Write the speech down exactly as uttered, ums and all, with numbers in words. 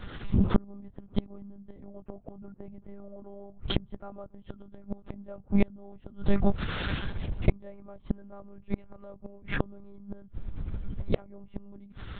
불고기를 띄고 있는데 요것도 꼬들빼기 대용으로 김치 담아 드셔도 되고 된장국에 넣으셔도 되고 굉장히 맛있는 나물 중에 하나고 효능이 있는 약용식물이